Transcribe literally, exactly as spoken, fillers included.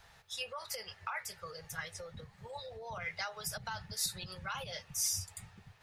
He wrote an article entitled "The Wool War" that was about the swing riots.